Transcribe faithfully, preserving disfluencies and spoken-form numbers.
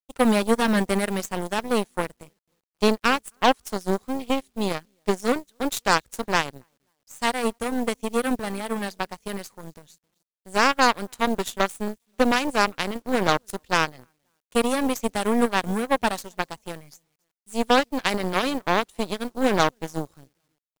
me ayuda a mantenerme saludable y fuerte. Den Arzt aufzusuchen hilft mir, gesund und stark zu bleiben. Sarah y Tom decidieron planear unas vacaciones juntos. Sarah und Tom beschlossen, gemeinsam einen Urlaub zu planen. Querían visitar un lugar nuevo para sus vacaciones. Sie wollten einen neuen Ort für ihren Urlaub besuchen.